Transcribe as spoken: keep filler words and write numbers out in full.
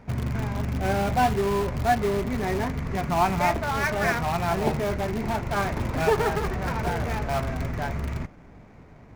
เออบ้านอยู่บ้านอยู่ที่ไหนนะยะโสธรครับยะโสธรครับเจอกันที่ภาคใต้ครับ